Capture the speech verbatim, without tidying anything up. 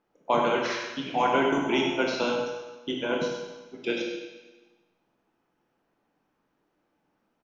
orders in order to bring her son's killers to justice.